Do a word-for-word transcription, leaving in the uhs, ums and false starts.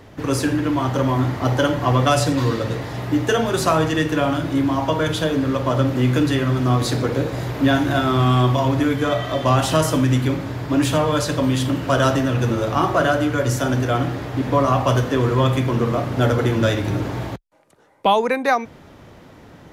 പ്രസിഡന്റിന് മാത്രമാണ് അത്തരം അവകാശങ്ങളുള്ളത്. ഇത്തരം ഒരു സാഹചര്യത്തിലാണ് ഈ മാപ്പപേക്ഷ എന്നുള്ള പദം നീക്കം ചെയ്യണമെന്നാവശ്യപ്പെട്ട് ഞാൻ ഔദ്യോഗിക ഭാഷാ സമിതിക്കും മനുഷ്യാവകാശ കമ്മീഷനും പരാതി നൽകുന്നത്. ആ പരാതിയുടെ അടിസ്ഥാനത്തിലാണ് ഇപ്പോൾ ആ പദത്തെ ഒഴിവാക്കിക്കൊണ്ടുള്ള നടപടി ഉണ്ടായിരിക്കുന്നത്. പൗരന്റെ